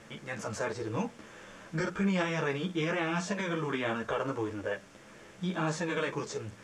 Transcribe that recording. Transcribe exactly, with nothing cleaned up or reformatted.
ഞാൻ സംസാരിച്ചിരുന്നു. ഗർഭിണിയായ റെനി ഏറെ ആശങ്കകളിലൂടെയാണ് കടന്നുപോയിരുന്നത്. ഈ ആശങ്കകളെക്കുറിച്ചും